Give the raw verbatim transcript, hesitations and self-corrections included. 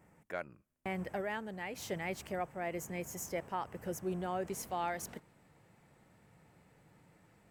กัน And around the nation, aged care operators need to step up because we know this virus